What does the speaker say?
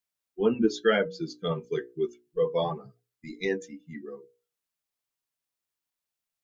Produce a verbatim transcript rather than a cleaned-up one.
One describes his conflict with Ravana, the anti-hero.